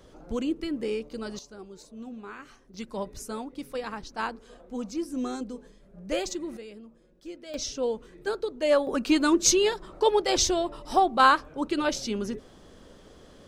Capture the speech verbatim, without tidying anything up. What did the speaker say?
por entender que nós estamos num mar de corrupção que foi arrastado por desmando deste governo, que deixou, tanto deu o que não tinha, como deixou roubar o que nós tínhamos.